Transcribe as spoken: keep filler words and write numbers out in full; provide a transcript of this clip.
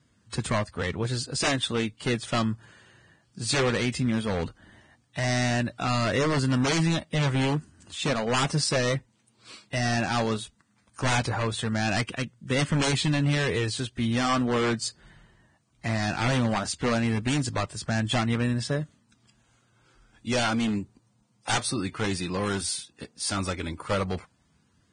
to twelfth grade, which is essentially kids from zero to eighteen years old. And uh, it was an amazing interview. She had a lot to say, and I was glad to host her, man. I, I, the information in here is just beyond words, and I don't even want to spill any of the beans about this, man. John, you have anything to say? Yeah, I mean, absolutely crazy. Laura's it sounds like an incredible